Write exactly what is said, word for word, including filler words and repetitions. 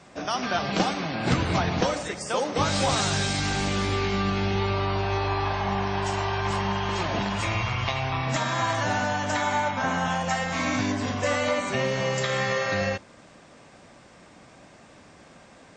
Number one, two, five, four, six, oh, one, one.